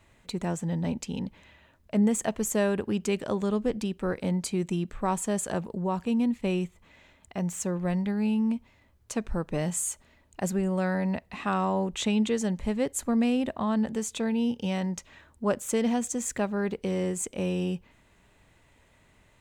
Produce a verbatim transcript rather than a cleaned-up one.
two thousand nineteen. In this episode, we dig a little bit deeper into the process of walking in faith and surrendering to purpose as we learn how changes and pivots were made on this journey, and what Sid has discovered is a